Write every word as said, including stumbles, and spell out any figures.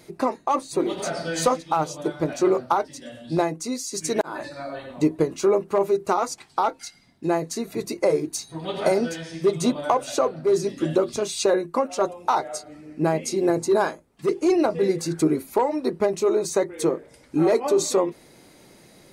become obsolete, such as the Petroleum Act nineteen sixty-nine, the Petroleum Profit Tax Act nineteen fifty-eight, and the Deep Offshore Basin Production Sharing Contract Act nineteen ninety-nine. The inability to reform the petroleum sector led to some